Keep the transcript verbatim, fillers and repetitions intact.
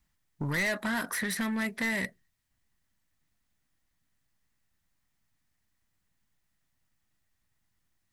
Redbox or something like that.